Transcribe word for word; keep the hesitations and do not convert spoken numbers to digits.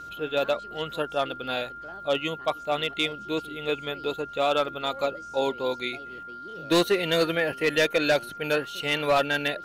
सबसे ज्यादा उनसठ रन बनाए और यूं पाकिस्तानी टीम दूसरी इनिंग्स में दो सौ चार रन बनाकर आउट हो गई। दूसरी इनिंग्स में ऑस्ट्रेलिया के लेग स्पिनर शेन वार्नर ने